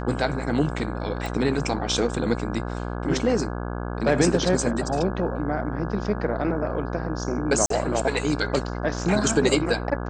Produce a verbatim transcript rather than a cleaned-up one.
وانت عارف ان احنا ممكن او احتمال نطلع مع الشباب في الاماكن دي، مش لازم انك طيب بس انت انت مش شايف مثلا هو نفسك. انتوا ما ما هي دي الفكره، انا ده قلتها لسه بس لو احنا مش لو بنعيبك، احنا اسمها مش بنعيب ده.